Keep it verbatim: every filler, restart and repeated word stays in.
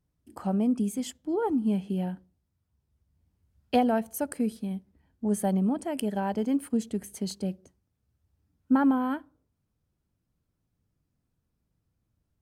Kommen diese Spuren hierher? Er läuft zur Küche, wo seine Mutter gerade den Frühstückstisch deckt. Mama?